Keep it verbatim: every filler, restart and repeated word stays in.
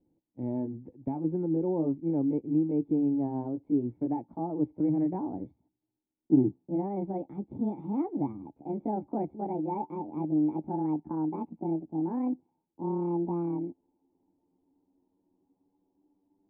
And that was in the middle of, you know, ma- me making, uh, let's see, for that call, it was three hundred dollars. Mm. You know, it's like, I can't have that. And so, of course, what I did, I, I mean, I told him I'd call him back as soon as it came on. And, um,